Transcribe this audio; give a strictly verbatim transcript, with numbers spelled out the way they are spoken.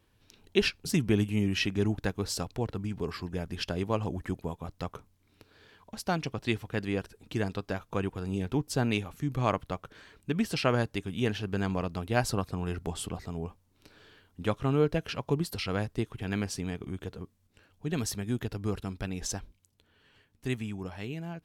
És szívbéli gyönyörűséggel rúgták össze a port a bíboros úr gárdistáival, ha útjukba akadtak. Aztán csak a tréfa kedvéért kirántották a karjukat a nyílt utcán, néha fűbe haraptak, de biztosra vehették, hogy ilyen esetben nem maradnak gyászolatlanul és bosszulatlanul. Gyakran öltek, és akkor biztosra vehették, hogyha nem eszi meg őket a, hogy nem eszi meg őket a börtön penésze. Trevi úr a helyén állt,